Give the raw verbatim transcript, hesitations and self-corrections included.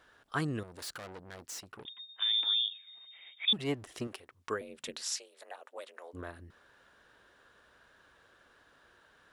I know the Scarlet Knight's secret. You did think it brave to deceive and outwit an old man.